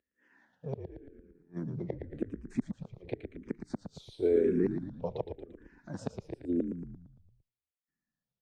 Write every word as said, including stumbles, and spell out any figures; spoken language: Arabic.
في شركات اساس اساس